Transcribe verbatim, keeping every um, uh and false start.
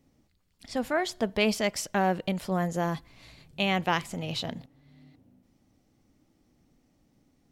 So first, the basics of influenza and vaccination.